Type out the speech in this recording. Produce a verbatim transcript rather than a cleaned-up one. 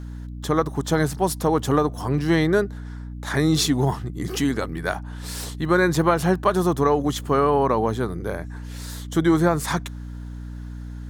전라도 고창에서 버스 타고 전라도 광주에 있는 단식원 일주일 갑니다. 이번엔 제발 살 빠져서 돌아오고 싶어요 라고 하셨는데 저도 요새 한 사